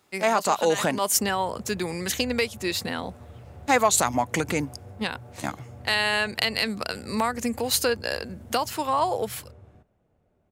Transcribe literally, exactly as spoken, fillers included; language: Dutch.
Hij had daar ogen om dat snel te doen. Misschien een beetje te snel. Hij was daar makkelijk in. Ja. ja. Um, en, en marketingkosten, dat vooral? Of...